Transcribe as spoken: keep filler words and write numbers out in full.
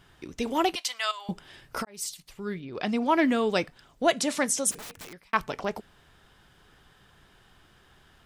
They want to get to know Christ through you. And they want to know, like, what difference does it make that you're Catholic? Like,